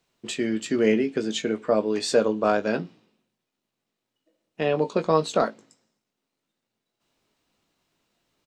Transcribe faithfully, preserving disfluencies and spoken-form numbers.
to two eighty because it should have probably settled by then. And we'll click on Start.